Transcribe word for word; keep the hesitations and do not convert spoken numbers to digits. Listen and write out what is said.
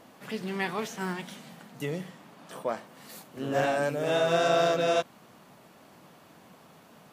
Prise numéro cinq. deux, trois. La, la, la.